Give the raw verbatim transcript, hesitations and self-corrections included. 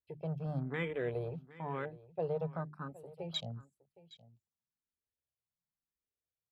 to convene regularly for political consultations.